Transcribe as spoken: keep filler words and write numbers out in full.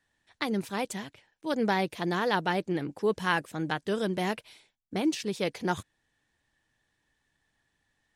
Einem Freitag wurden bei Kanalarbeiten im Kurpark von Bad Dürrenberg menschliche Knochen